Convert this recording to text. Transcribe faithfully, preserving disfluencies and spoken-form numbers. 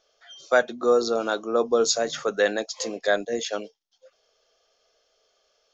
Fat goes on a global search for the next incantation.